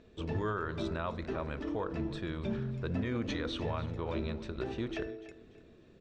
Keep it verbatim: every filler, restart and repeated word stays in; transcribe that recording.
Words now become important to the new G S one going into the future.